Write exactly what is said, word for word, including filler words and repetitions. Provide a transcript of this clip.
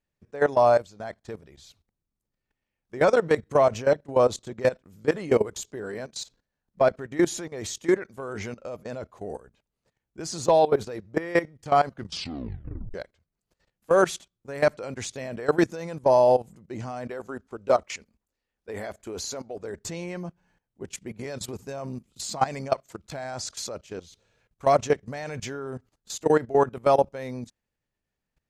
their lives and activities. The other big project was to get video experience by producing a student version of In Accord. This is always a big, time-consuming project. First, they have to understand everything involved behind every production. They have to assemble their team, which begins with them signing up for tasks such as project manager, storyboard developing,